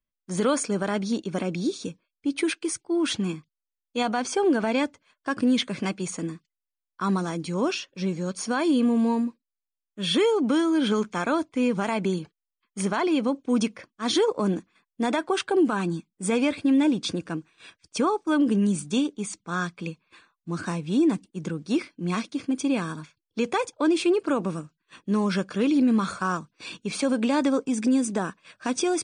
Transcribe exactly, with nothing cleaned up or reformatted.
Взрослые воробьи и воробьихи — печушки скучные, и обо всем говорят, как в книжках написано. А молодежь живет своим умом. Жил-был желторотый воробей. Звали его Пудик, а жил он над окошком бани, за верхним наличником, в теплом гнезде из пакли, маховинок и других мягких материалов. Летать он еще не пробовал, но уже крыльями махал и все выглядывал из гнезда. Хотелось